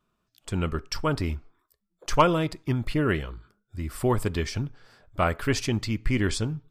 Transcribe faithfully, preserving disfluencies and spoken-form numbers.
To number twenty, Twilight Imperium, the fourth edition, by Christian T. Peterson,